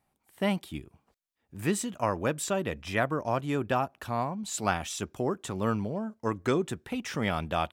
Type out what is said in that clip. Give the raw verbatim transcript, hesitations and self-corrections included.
Thank you. Visit our website at jabberaudio dot com slash support to learn more, or go to patreon dot